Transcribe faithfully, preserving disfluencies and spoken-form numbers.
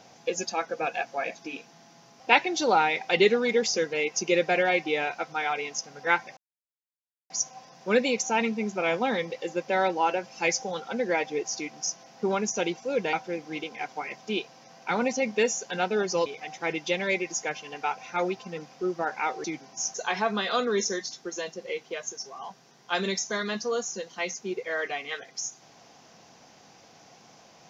is a talk about F Y F D. Back in July, I did a reader survey to get a better idea of my audience demographic. One of the exciting things that I learned is that there are a lot of high school and undergraduate students who want to study fluid after reading F Y F D. I want to take this, another result, and try to generate a discussion about how we can improve our outreach students. I have my own research to present at A P S as well. I'm an experimentalist in high-speed aerodynamics.